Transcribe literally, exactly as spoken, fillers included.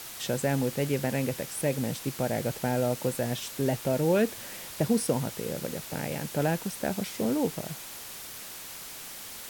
és az elmúlt egy évben rengeteg szegmens, iparágat, vállalkozást letarolt. Te huszonhat éve vagy a pályán. Találkoztál hasonlóval?